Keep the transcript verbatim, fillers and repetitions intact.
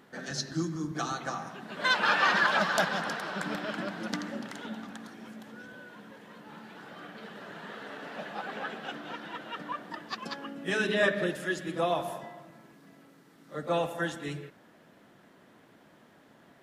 It's goo goo gaga. The other day I played frisbee golf. Or golf frisbee.